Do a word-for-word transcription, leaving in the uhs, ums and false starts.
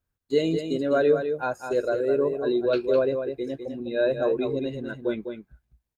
James tiene varios aserraderos, al igual que varias pequeñas comunidades aborígenes en la cuenca.